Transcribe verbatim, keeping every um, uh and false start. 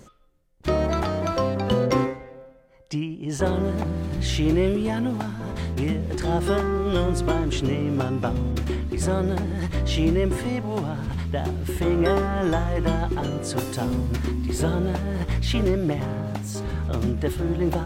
Die Sonne schien im Januar, wir trafen uns beim Schneemannbaum. Die Sonne schien im Februar, da fing er leider an zu tauen. Die Sonne schien im März und der Frühling war